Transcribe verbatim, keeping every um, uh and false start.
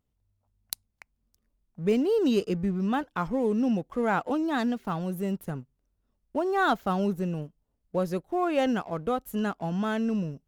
Benin yɛ abibiman ahorow no mu kor a onyaa ne fahodzi ntsɛm. Wonyaa fahodzi no, wɔdze koroyɛ na ɔdɔ tsenaa ɔman no mu.